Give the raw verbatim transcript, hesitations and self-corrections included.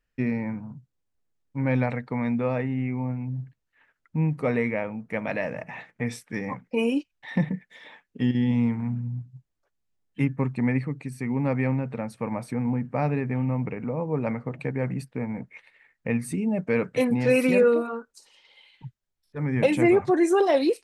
que me la recomendó ahí un, un colega, un camarada, este, Ok. y, y porque me dijo que según había una transformación muy padre de un hombre lobo, la mejor que había visto en el, el cine, pero pues ¿En ni es cierto, serio? está medio ¿En serio chafa. por eso la viste?